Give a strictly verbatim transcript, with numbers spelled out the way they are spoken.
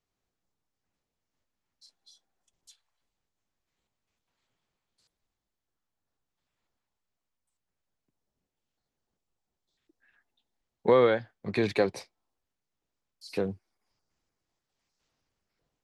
Ouais, ouais, ok, je capte. Je capte.